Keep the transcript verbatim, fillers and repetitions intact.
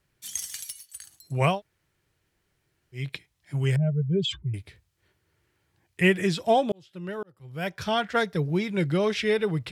Well, week, and we have it this week. It is almost a miracle. That contract that we negotiated with